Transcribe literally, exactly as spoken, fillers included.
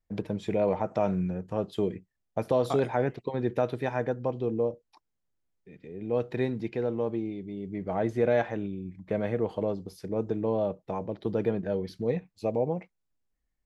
بتمثيله قوي حتى عن طه دسوقي. حتى طه دسوقي آه، الحاجات الكوميدي بتاعته فيها حاجات برضو اللي هو اللي هو ترندي كده، اللي هو بي بي بيبقى عايز يريح الجماهير وخلاص. بس الواد اللي هو بتاع بالطو ده جامد قوي، اسمه ايه؟ مصطفى عمر.